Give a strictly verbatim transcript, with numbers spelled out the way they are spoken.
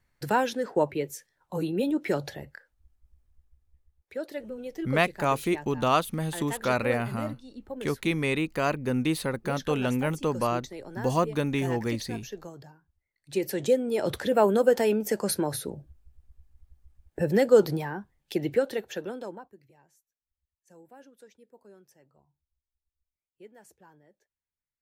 chłopiec o imieniu Piotrek. मैं काफ़ी उदास महसूस कर रहा हाँ क्योंकि मेरी कार गंदी सड़कों तो लंघण तो बाद बहुत गंदी हो गई सी। Gdzie codziennie odkrywał nowe tajemnice kosmosu. Pewnego dnia, kiedy Piotrek przeglądał mapy gwiazd, zauważył coś niepokojącego. Jedna z planet